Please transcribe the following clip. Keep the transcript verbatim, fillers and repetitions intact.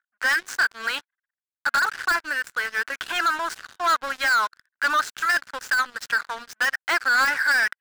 Then suddenly, about five minutes later, there came a most horrible yell, the most dreadful sound, Mister Holmes, that ever I heard.